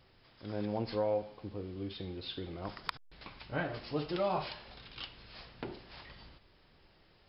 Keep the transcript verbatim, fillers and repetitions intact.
And then once they're all completely loose, you can just screw them out. Alright, let's lift it off.